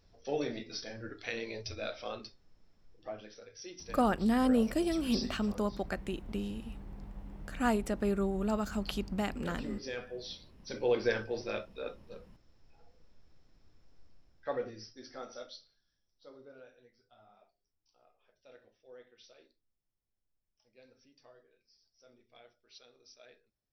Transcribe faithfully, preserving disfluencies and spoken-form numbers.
fully meet the standard of paying into that fund. Projects that exceed standards. ก่อนหน้านี้ก็ยังเห็นทำตัวปกติดีใครจะไปรู้แล้วว่าเขาคิดแบบนั้น Examples, simple examples that that, that cover these these concepts. So we've got an uh, uh, hypothetical four acre site. Again, the fee target is seventy-five percent of the site.